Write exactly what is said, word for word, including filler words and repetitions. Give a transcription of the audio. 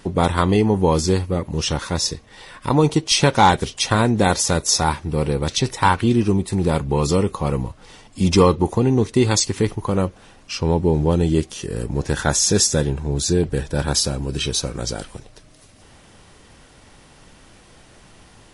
بر همه ما واضح و مشخصه. اما اینکه چقدر، چند درصد سهم داره و چه تغییری رو میتونه در بازار کار ما ایجاد بکنه نکته‌ای هست که فکر میکنم شما به عنوان یک متخصص در این حوزه بهتر هست در موردش اظهار نظر کنید.